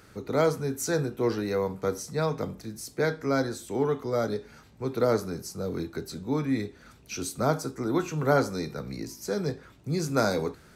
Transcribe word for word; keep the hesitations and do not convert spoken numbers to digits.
Вот разные цены тоже я вам подснял, там тридцать пять лари, сорок лари, вот разные ценовые категории, шестнадцать лари, в общем, разные там есть цены, не знаю, вот